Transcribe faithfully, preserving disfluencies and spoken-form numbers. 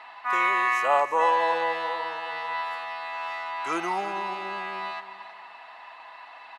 Des abords que nous